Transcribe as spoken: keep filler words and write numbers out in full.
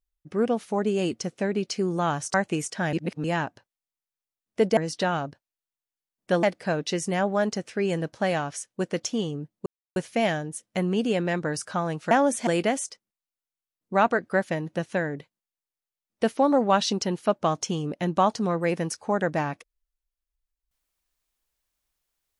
Brutal forty-eight to thirty-two lost. McCarthy's time to pick me up. The day his job. The head coach is now one to three in the playoffs with the team, with fans and media members calling for Dallas' latest. Robert Griffin the third. The former Washington football team and Baltimore Ravens quarterback